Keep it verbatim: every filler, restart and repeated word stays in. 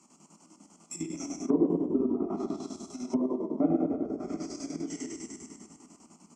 the approach of the masses and what the benefit of this industry